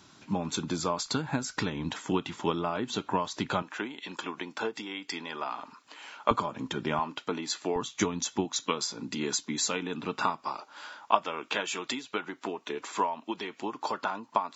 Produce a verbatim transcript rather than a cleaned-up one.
Monsoon disaster has claimed forty-four lives across the country, including thirty-eight in Ilam. According to the Armed Police Force Joint Spokesperson D S P Sailendra Thapa, other casualties were reported from Udaipur, Khotang,